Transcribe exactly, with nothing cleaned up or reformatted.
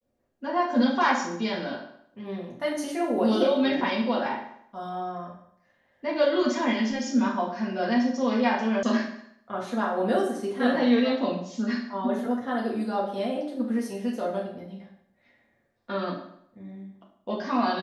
那他可能发型变了。嗯，但其实我我都没反应过来。哦。那个陆呛人生是蛮好看的，但是作为亚洲人。哦，是吧？我没有仔细看。他有点讽刺。哦，我只是看了个预告片，哎，这个不是《行尸走肉》里面那个。嗯。嗯。我看完了。